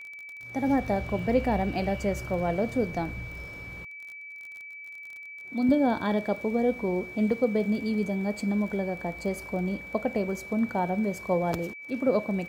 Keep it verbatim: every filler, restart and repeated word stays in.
తర్వాత కొబ్బరి కారం ఎలా చేసుకోవాలో చూద్దాం. ముందుగా అర కప్పు వరకు ఎండు కొబ్బరిని ఈ విధంగా చిన్న ముక్కలుగా కట్ చేసుకొని ఒక టేబుల్ స్పూన్ కారం వేసుకోవాలి. ఇప్పుడు ఒక